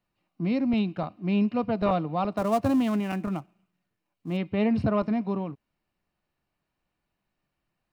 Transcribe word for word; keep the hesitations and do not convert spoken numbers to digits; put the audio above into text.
మీరు మీ ఇంకా మీ ఇంట్లో పెద్దవాళ్ళు, వాళ్ళ తర్వాతనే మేము నేను అంటున్నా, మీ పేరెంట్స్ తర్వాతనే గురువులు.